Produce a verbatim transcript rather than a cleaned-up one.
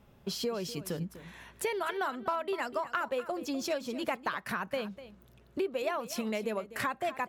小的时阵，这暖暖包，你若讲阿伯讲真小时，你甲打卡底，你袂晓穿咧对无？卡底甲